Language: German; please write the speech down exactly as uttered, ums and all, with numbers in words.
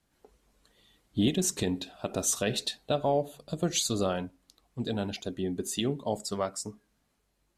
Jedes Kind hat das Recht darauf, erwünscht zu sein und in einer stabilen Beziehung aufzuwachsen.